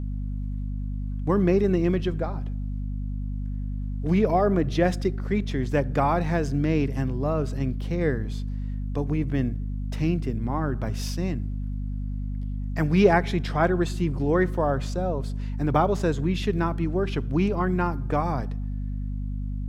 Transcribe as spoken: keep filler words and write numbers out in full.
We're made in the image of God. We are majestic creatures that God has made and loves and cares, but we've been tainted, marred by sin. And we actually try to receive glory for ourselves. And the Bible says we should not be worshiped. We are not God.